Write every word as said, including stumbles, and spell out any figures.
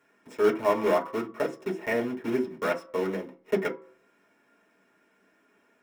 Sir Tom Rochford pressed his hand to his breastbone and hiccupped.